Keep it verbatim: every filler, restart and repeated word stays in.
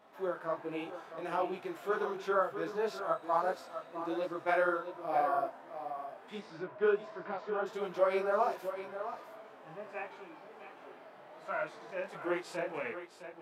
software company and how we can further mature our business, our products, and deliver better uh, pieces of goods for customers to enjoy in their life. And that's actually, sorry, that's a great segue.